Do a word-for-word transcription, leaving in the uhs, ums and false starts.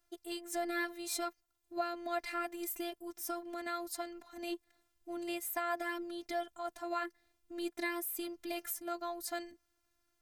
एकजना बिशप वा मठाधीशले उत्सव मनाउँछन् भने उनले सादा मिटर अथवा मित्रा सिम्प्लेक्स लगाउँछन्।